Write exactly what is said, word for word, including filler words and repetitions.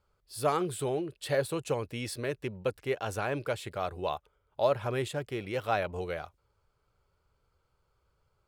Zhang Zhong چھ سو چونتیس میں تبت کے عزائم کا شکار ہوا اور ہمیشہ کے لیے غائب ہو گیا۔